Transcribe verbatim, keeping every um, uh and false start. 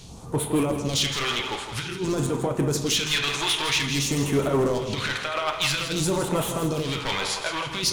Postulat naszych rolników: wyrównać dopłaty bezpośrednie do dwieście osiemdziesiąt euro do hektara i zrealizować nasz sztandarowy pomysł. Europejski